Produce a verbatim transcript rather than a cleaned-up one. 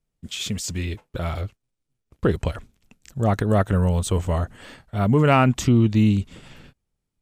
She seems to be uh, a pretty good player. Rocket, rocking and rolling so far. Uh, moving on to the